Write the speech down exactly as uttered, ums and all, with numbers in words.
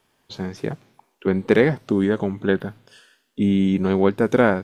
esencia, tú entregas tu vida completa y no hay vuelta atrás.